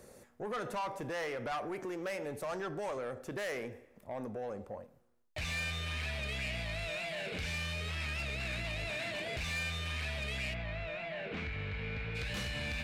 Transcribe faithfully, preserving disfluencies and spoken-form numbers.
We're going to talk today about weekly maintenance on your boiler today on The Boiling Point.